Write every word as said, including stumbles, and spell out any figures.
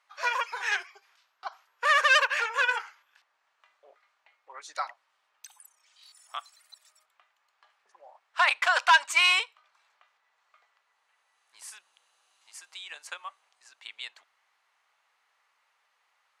我我游戏当了。啊？什么？骇客宕机？你是你是第一人称吗？你是平面图？